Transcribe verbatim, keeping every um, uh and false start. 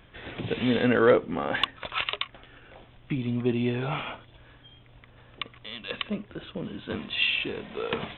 Didn't mean to interrupt my feeding video. And I think this one is in the shed though.